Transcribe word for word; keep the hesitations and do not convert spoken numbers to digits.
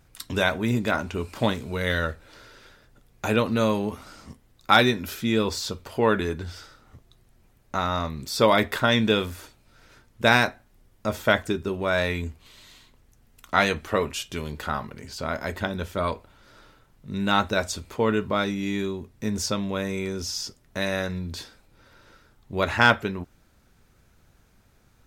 that we had gotten to a point where I don't know, I didn't feel supported. Um, so I kind of, that affected the way I approached doing comedy. So I, I kind of felt not that supported by you in some ways. And what happened,